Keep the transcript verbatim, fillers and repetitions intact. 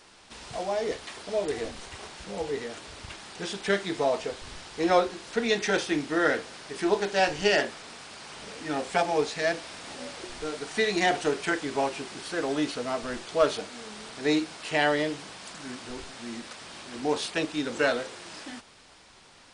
How are you? Come over here. Come over here. This is a turkey vulture. You know, pretty interesting bird. If you look at that head, you know, featherless head, the, the feeding habits of a turkey vulture, to say the least, are not very pleasant. And they eat carrion. The, the, the more stinky, the better.